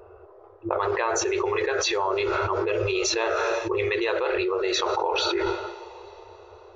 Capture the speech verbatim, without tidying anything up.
La mancanza di comunicazioni non permise un immediato arrivo dei soccorsi.